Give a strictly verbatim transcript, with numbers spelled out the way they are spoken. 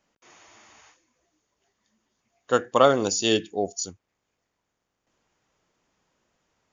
как правильно сеять овцы